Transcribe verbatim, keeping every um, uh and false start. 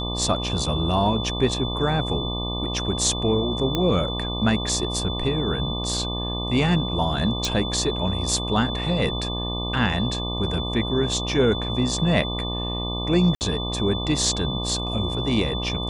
such as a large bit of gravel which would spoil the work, makes its appearance, the antlion takes it on his flat head and, with a vigorous jerk of his neck, flings it to a distance over the edge of